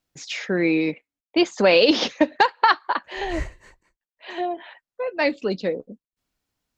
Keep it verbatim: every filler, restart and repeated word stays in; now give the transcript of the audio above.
is true this week, but mostly true.